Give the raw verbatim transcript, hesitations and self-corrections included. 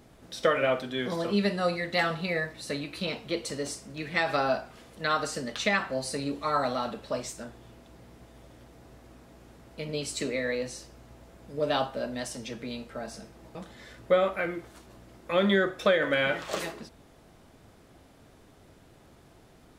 started out to do. Well, so. Even though you're down here, so you can't get to this, you have a novice in the chapel, so you are allowed to place them in these two areas without the messenger being present. Well, I'm on your player mat.